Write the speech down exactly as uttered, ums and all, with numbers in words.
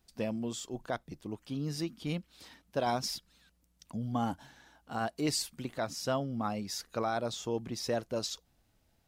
temos o capítulo quinze, que traz uma a explicação mais clara sobre certas